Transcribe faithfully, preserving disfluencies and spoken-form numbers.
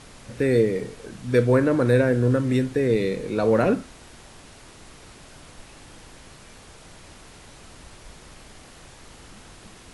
de, de buena manera en un ambiente laboral.